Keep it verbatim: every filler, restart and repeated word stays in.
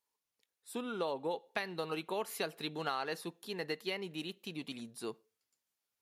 Sul logo pendono ricorsi al tribunale su chi ne detiene i diritti di utilizzo.